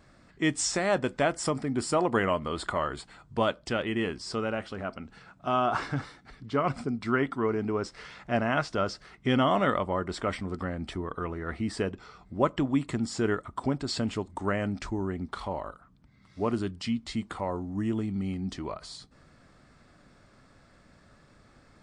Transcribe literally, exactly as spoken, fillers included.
It's sad that that's something to celebrate on those cars, but uh, it is. So that actually happened. Uh, Jonathan Drake wrote into us and asked us, in honor of our discussion of the Grand Tour earlier, he said, what do we consider a quintessential Grand Touring car? What does a G T car really mean to us?